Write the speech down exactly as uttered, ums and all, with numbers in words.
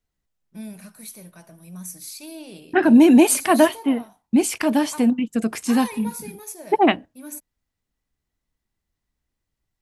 うん、隠してる方もいますし、なんか目、目しかでそ出して、したら、目しか出してなあ、い人と口出しあ、てる人。います、います。ねいます。